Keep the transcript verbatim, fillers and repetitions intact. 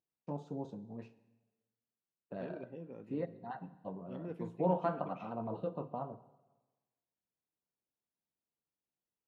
نص موسم ومشي. حلو حلو في إيه دي. يعني يا عم طب ده في في تصبروا ماتشين حتى على بتمشي. على ما الخطه تتعمل.